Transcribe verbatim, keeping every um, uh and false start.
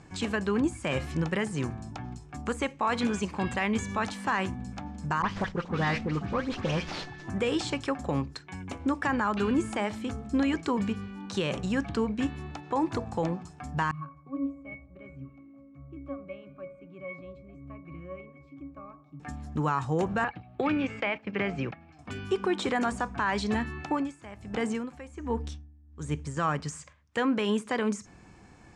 ativa do Unicef no Brasil. Você pode nos encontrar no Spotify. Basta procurar pelo podcast Deixa que eu conto, no canal do Unicef no YouTube, que é youtube ponto com barra Unicef Brasil. E também pode seguir a gente no Instagram e no TikTok, no arroba Unicef Brasil. E curtir a nossa página Unicef Brasil no Facebook. Os episódios também estarão disponíveis